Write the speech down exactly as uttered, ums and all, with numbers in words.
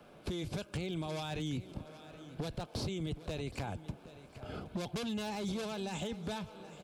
في فقه المواريث وتقسيم التركات. وقلنا أيها الأحبة